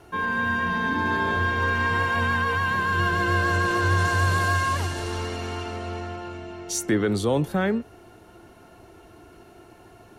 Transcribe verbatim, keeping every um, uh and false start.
Steven Sondheim.